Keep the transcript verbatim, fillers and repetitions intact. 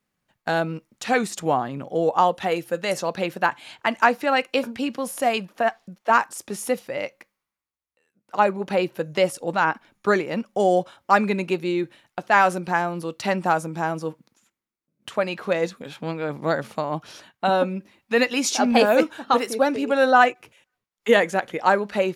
um, toast wine, or I'll pay for this, or I'll pay for that. And I feel like if people say that that specific, I will pay for this or that, brilliant. Or I'm going to give you a thousand pounds or ten thousand pounds or twenty quid, which won't go very far. Um, then at least you know. But it's when people are like, yeah, exactly. I will pay